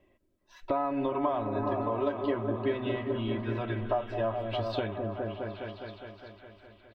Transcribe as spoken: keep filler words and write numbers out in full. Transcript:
Stan normalny, tylko lekkie ogłupienie i dezorientacja w przestrzeni.